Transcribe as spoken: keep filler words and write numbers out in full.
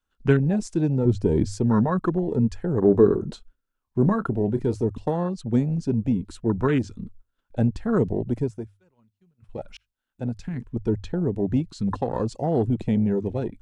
There nested in those days some remarkable and terrible birds. Remarkable because their claws, wings, and beaks were brazen, and terrible because they fed on human flesh and attacked with their terrible beaks and claws all who came near the lake.